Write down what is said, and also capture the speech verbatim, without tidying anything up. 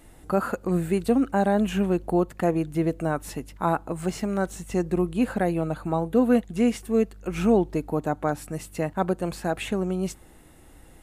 Введен оранжевый код ковид девятнадцать, а в восемнадцати других районах Молдовы действует желтый код опасности. Об этом сообщило Министерство